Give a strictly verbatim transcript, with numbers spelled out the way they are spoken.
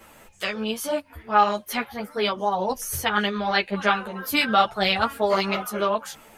Their music, while technically a waltz, sounded more like a drunken tuba player falling into the orchestra.